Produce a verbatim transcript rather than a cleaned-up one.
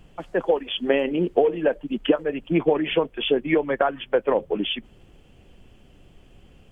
Είμαστε χωρισμένοι, όλη η Λατινική Αμερική χωρίζονται σε δύο μεγάλες μετρόπολεις.